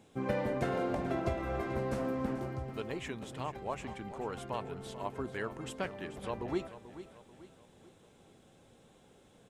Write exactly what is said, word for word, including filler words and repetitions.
The nation's top Washington correspondents offer their perspectives on the week.